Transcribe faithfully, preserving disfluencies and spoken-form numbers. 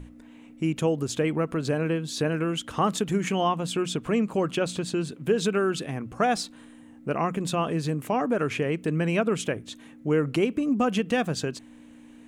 He told the state representatives, senators, constitutional officers, Supreme Court justices, visitors, and press that Arkansas is in far better shape than many other states, where gaping budget deficits